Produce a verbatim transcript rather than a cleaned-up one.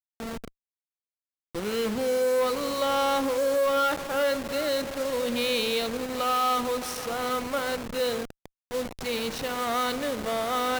कुल हुवल्लाहु अहद तू ही अल्लाहु समद ऊंची शान वाला